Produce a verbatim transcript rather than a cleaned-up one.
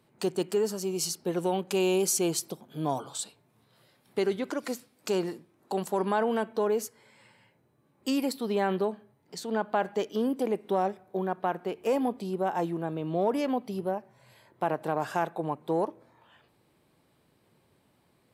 que te quedes así y dices, perdón, ¿qué es esto? No lo sé. Pero yo creo que, que conformar un actor es ir estudiando, es una parte intelectual, una parte emotiva, hay una memoria emotiva para trabajar como actor.